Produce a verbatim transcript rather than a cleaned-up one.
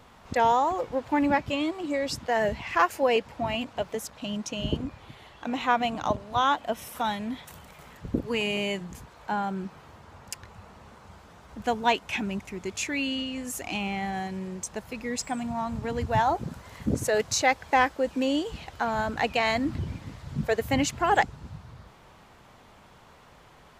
Doll, reporting back in. Here's the halfway point of this painting. I'm having a lot of fun with um, the light coming through the trees and the figures coming along really well. So check back with me um, again for the finished product.